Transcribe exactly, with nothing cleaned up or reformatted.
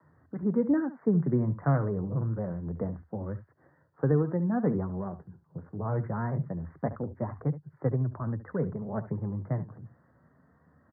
But he did not seem to be entirely alone there in the dense forest, for there was another young robin with large eyes and a speckled jacket sitting upon a twig and watching him intently.